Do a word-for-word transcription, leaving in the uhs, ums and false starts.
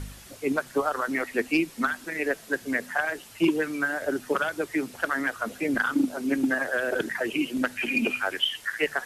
يمثلوا أربعمائة وثلاثين مع ثمانية آلاف وثلاثمائة حاج، فيهم الفرادى وفيهم سبعمائة وخمسين عام من الحجيج المسؤولين بالخارج.